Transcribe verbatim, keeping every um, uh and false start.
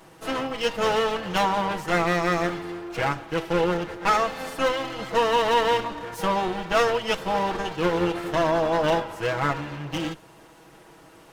سوی تو نازم جهد خود افزون کن، سودای خورد و خواب ز اندی